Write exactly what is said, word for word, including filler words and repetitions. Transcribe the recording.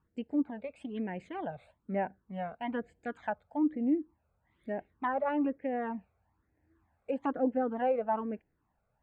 die contradictie in mijzelf. Ja, ja. En dat, dat gaat continu. Ja. Maar uiteindelijk uh, is dat ook wel de reden waarom ik